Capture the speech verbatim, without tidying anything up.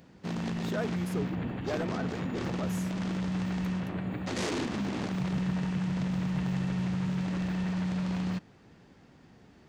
sha biyu sau hudu ya zama arba'in da takwas.